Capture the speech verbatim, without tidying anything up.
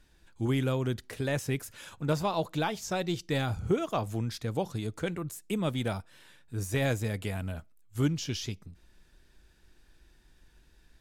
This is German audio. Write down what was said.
Reloaded Classics. Und das war auch gleichzeitig der Hörerwunsch der Woche. Ihr könnt uns immer wieder sehr, sehr gerne Wünsche schicken.